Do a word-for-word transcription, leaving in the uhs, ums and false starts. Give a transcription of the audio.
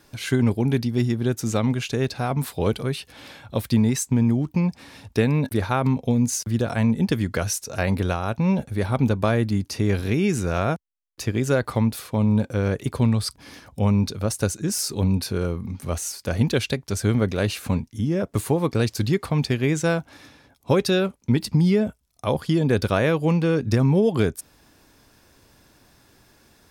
Schöne Runde, die wir hier wieder zusammengestellt haben. Freut euch auf die nächsten Minuten, denn wir haben uns wieder einen Interviewgast eingeladen. Wir haben dabei die Theresa. Theresa kommt von äh, Econus und was das ist und äh, was dahinter steckt, das hören wir gleich von ihr. Bevor wir gleich zu dir kommen, Theresa, heute mit mir, auch hier in der Dreierrunde, der Moritz.